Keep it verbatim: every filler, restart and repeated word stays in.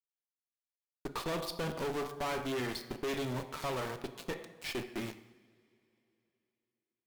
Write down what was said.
The club spent over five years debating what color the kit should be.